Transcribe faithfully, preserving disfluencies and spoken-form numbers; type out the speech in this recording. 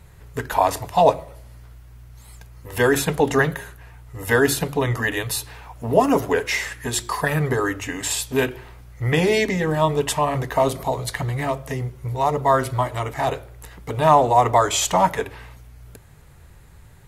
the Cosmopolitan. Very simple drink, very simple ingredients, one of which is cranberry juice that maybe around the time the Cosmopolitan is coming out, they, a lot of bars might not have had it. But now a lot of bars stock it.